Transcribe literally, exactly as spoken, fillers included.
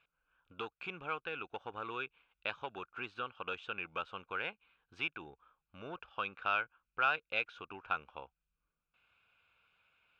দক্ষিণ ভাৰতে লোকসভালৈ এশ বত্ৰিশ জন সদস্য নিৰ্বাচন কৰে, যিটো মুঠ সংখ্যাৰ প্ৰায় এক চতুৰ্থাংশ।